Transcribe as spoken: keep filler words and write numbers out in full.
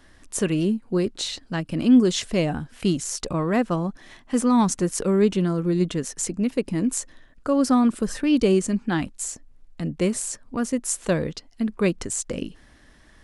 Tsuri, which, like an English fair, feast or revel, has lost its original religious significance, goes on for three days and nights, and this was its third and greatest day.